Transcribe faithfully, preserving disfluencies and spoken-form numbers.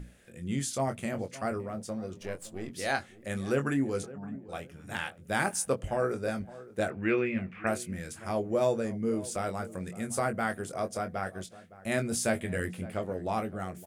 And you saw Campbell try to run some of those jet sweeps. Yeah. And Liberty was like that. That's the part of them that really impressed me, is how well they move sideline from the inside backers, outside backers, and the secondary can cover a lot of ground